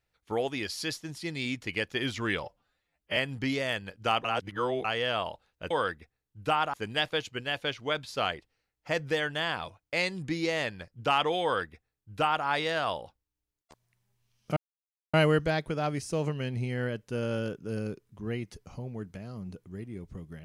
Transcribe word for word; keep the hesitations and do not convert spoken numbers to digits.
for all the assistance you need to get to Israel. N B N dot org. That's the Nefesh B'Nefesh website. Head there now. N B N dot org dot I L. All right, we're back with Avi Silverman here at the, the great Homeward Bound radio program.